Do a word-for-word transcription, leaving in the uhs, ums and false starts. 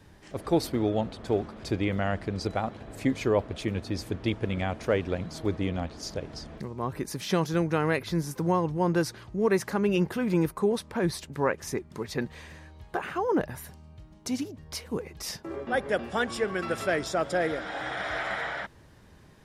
Of course we will want to talk to the Americans about future opportunities for deepening our trade links with the United States. Well, the markets have shot in all directions as the world wonders what is coming, including, of course, post-Brexit Britain. But how on earth did he do it? I'd like to punch him in the face, I'll tell you.